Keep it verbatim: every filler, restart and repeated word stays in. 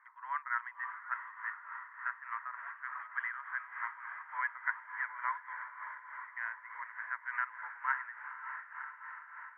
Furgón realmente esos saltos se, se hacen notar mucho, es muy peligroso en, una, en un momento casi pierdo el auto, así que, así que bueno, empecé a frenar un poco más en ese